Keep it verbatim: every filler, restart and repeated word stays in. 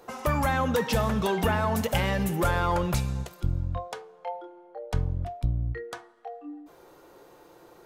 Around the jungle, round and round.